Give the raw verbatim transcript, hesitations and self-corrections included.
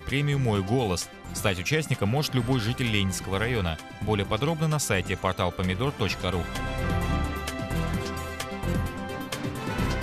премию «Мой голос». Стать участником может любой житель Ленинского района. Более подробно на сайте портал помидор точка ру.